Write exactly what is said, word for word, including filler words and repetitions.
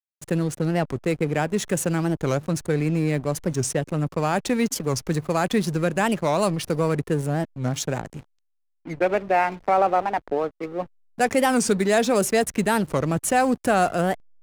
ste na ustanovi Apoteke Gradiška. Sa nama na telefonskoj liniji je gospođa Svjetlana Kovačević. Gospođo Kovačević, dobar dan i hvala vam što govorite za naš radio. Dobar dan, hvala vama na pozivu. Dakle, danas obilježava Svjetski dan farmaceuta.